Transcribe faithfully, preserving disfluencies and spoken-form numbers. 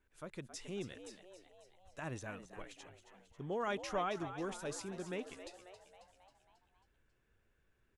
If I could tame it, that is out of the question. The more I try, the worse I seem to make it.